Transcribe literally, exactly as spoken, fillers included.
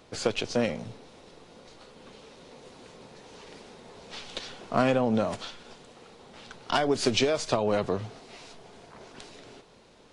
such a thing. I don't know. I would suggest, however,